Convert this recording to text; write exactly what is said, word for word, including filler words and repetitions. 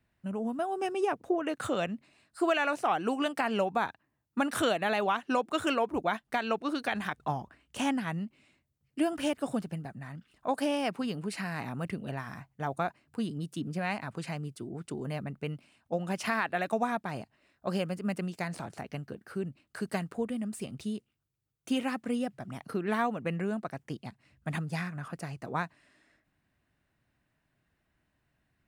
หนูรู้ว่าแม่ว่าแม่ไม่อยากพูดเลยเขินคือเวลาเราสอนลูกเรื่องการลบอ่ะมันเขินอะไรวะลบก็คือลบถูกปะการลบก็คือการหักออกแค่นั้นเรื่องเพศก็ควรจะเป็นแบบนั้นโอเคผู้หญิงผู้ชายอ่ะเมื่อถึงเวลาเราก็ผู้หญิงมีจิ๋มใช่ไหมอ่ะผู้ชายมีจู๋จู๋เนี่ยมันเป็นองคชาตอะไรก็ว่าไปอ่ะโอเคมันจะมันจะมีการสอดใส่กันเกิดขึ้นคือการพูดด้วยน้ำเสียงที่ที่ราบเรียบแบบเนี้ยคือเล่าเหมือนเป็นเรื่องปกติอ่ะมันทำยากนะเข้าใจแต่ว่า